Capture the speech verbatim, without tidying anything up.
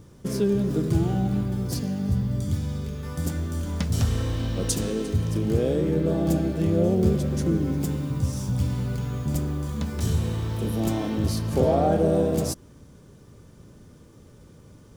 In the mountain, or take the way along the old trees. The one is quieter.